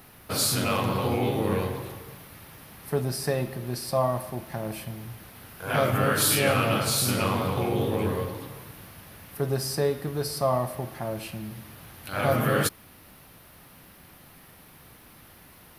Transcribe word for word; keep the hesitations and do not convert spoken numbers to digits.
us and on the whole world. For the sake of this sorrowful Passion, have mercy on us and on the whole world. For the sake of this sorrowful Passion, have mercy.